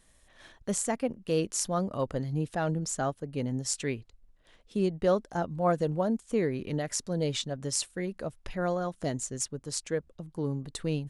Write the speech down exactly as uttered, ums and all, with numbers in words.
The second gate swung open, and he found himself again in the street. He had built up more than one theory in explanation of this freak of parallel fences with the strip of gloom between.